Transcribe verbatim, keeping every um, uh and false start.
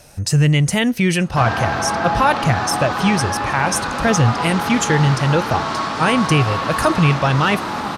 To the Nintendo Fusion Podcast, a podcast that fuses past, present, and future Nintendo thought. I'm David, accompanied by my